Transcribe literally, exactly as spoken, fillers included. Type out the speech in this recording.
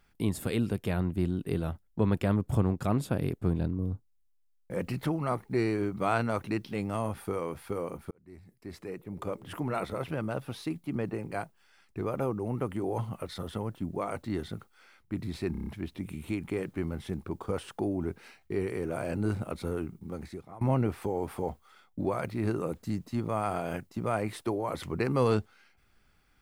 ens forældre gerne vil, eller hvor man gerne vil prøve nogle grænser af på en eller anden måde? Ja, det tog nok, det var nok lidt længere, før, før, før det, det stadium kom. Det skulle man altså også være meget forsigtig med dengang. Det var der jo nogen, der gjorde. Altså, så var de uartige, og så blev de sendt, hvis det gik helt galt, blev man sendt på kostskole eller andet. Altså, man kan sige, rammerne for, for uartigheder, de, de, var, de var ikke store. Altså, på den måde